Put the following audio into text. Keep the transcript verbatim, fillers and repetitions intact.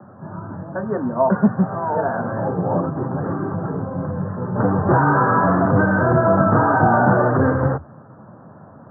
Tất nhiên được không? Cái này là